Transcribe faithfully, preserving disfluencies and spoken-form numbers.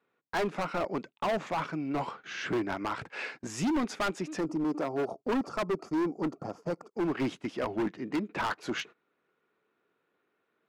einfacher und Aufwachen noch schöner macht. siebenundzwanzig Zentimeter hoch, ultra bequem und perfekt, um richtig erholt in den Tag zu starten.